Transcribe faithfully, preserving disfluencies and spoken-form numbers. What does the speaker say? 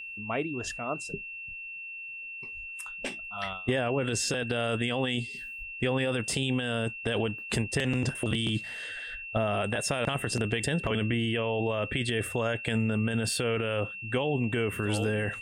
mighty Wisconsin. Uh, yeah, I would have said uh, the only the only other team uh, that would contend for the uh, that side of the conference in the Big Ten is probably going to be old uh, P J Fleck and the Minnesota Golden Gophers Golden. there.